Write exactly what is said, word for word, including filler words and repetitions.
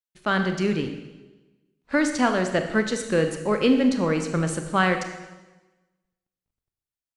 Fonda duty. Hers tellers that purchase goods or inventories from a supplier